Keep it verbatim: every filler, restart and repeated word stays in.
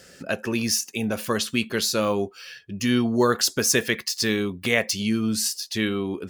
at least in the first week or so, do work specific to get used to